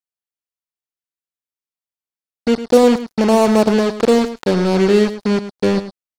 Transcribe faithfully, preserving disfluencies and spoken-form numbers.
Потом с мраморной крышкой на лестнице.